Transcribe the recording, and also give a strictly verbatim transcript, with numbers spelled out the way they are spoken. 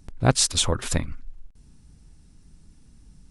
That's the sort of thing.